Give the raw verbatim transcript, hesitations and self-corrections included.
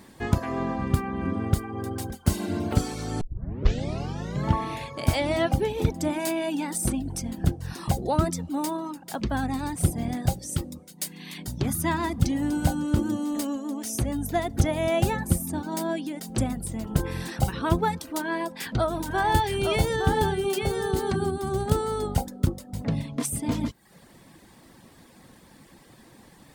Every day I seem to want more about ourselves. Yes, I do. Since the day I saw you dancing, my heart went wild over you. Over you. You said